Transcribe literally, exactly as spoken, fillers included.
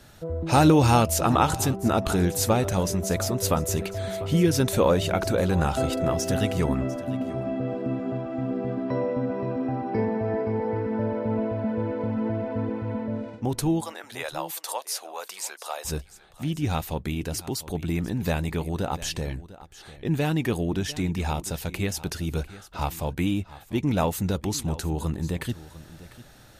Hallo Harz am achtzehnten April zweitausendsechsundzwanzig. Hier sind für euch aktuelle Nachrichten aus der Region. Motoren im Leerlauf trotz hoher Dieselpreise. Wie die H V B das Busproblem in Wernigerode abstellen. In Wernigerode stehen die Harzer Verkehrsbetriebe H V B wegen laufender Busmotoren in der Kritik.